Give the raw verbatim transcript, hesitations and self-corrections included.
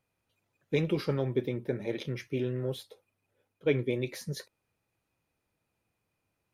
Wenn du schon unbedingt den Helden spielen musst, bring wenigstens